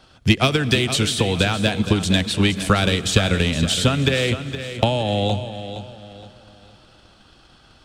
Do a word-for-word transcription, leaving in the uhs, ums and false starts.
The other dates are sold out. That includes next week, Friday, Saturday, and Sunday. All